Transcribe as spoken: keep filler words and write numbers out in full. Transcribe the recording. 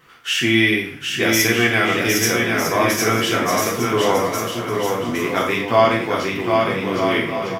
Și, și de asemenea, atenția noastră și a noastră tuturor, tuturor, a viitoare cu ajutorul Dumnezeu.